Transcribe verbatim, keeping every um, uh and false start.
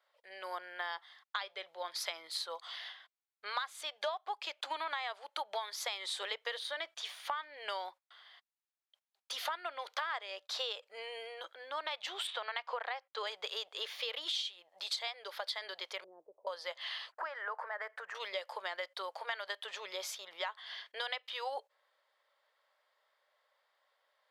non hai del buon senso. Ma se dopo che tu non hai avuto buon senso le persone ti fanno ti fanno notare che n- non è giusto, non è corretto ed, ed, e ferisci dicendo, facendo determinate cose, quello, come ha detto Giulia e come, ha detto, come hanno detto Giulia e Silvia, non è più